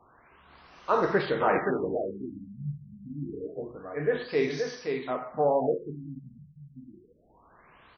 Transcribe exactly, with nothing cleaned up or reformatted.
I'm a Christian. I'm a Christian. In this case, in this case, uh, Paul